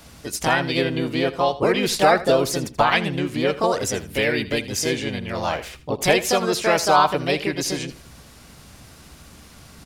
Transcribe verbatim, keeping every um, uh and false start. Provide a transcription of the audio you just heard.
It's time to get a new vehicle. Where do you start though, since buying a new vehicle is a very big decision in your life? Well, take some of the stress off and make your decision